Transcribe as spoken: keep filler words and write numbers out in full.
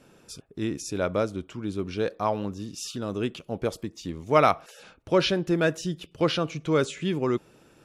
Et c'est la base de tous les objets arrondis cylindriques en perspective. Voilà, prochaine thématique, prochain tuto à suivre. Le